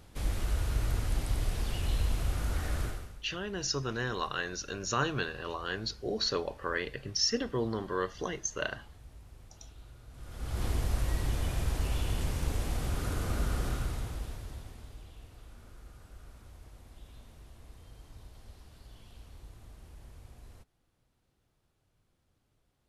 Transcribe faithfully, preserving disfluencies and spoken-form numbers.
China Southern Airlines and Xiamen Airlines also operate a considerable number of flights there.